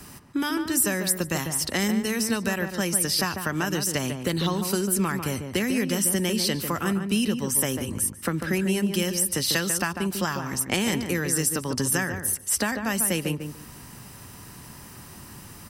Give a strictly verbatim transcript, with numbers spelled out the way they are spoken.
Mom deserves the best, and there's no better place to shop for Mother's Day than Whole Foods Market. They're your destination for unbeatable savings, from premium gifts to show-stopping flowers and irresistible desserts. Start by saving